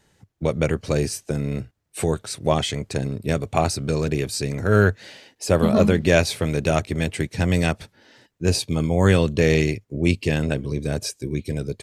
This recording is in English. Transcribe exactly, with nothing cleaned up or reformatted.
what better place than Forks, Washington? You have a possibility of seeing her, several mm-hmm. other guests from the documentary coming up this Memorial Day weekend. I believe that's the weekend of the